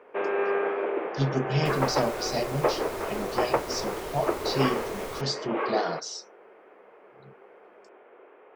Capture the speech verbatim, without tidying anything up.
He prepared himself a sandwich and drank some hot tea from a crystal glass.